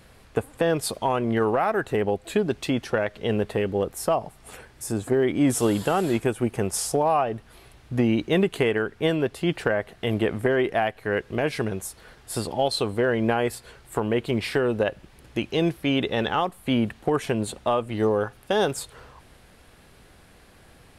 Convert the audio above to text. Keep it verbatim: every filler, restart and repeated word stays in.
the fence on your router table to the T-track in the table itself. This is very easily done because we can slide the indicator in the T-track and get very accurate measurements. This is also very nice for making sure that the in-feed and out-feed portions of your fence